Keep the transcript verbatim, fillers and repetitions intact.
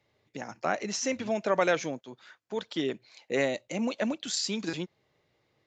Tá? Eles sempre Uhum. vão trabalhar junto. Por quê? Eh, é mui é muito simples a gente